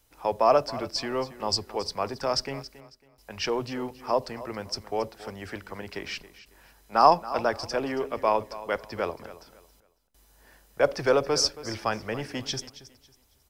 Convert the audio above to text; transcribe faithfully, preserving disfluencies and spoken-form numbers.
how Bada two point zero now supports multitasking, and showed you how to implement support for near-field communication. Now I'd like to tell you about web development. Web developers will find many features